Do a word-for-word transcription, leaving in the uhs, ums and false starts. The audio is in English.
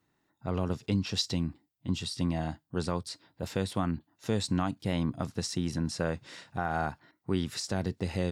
a lot of interesting interesting uh, results. The first one, first night game of the season. So uh, we've started to have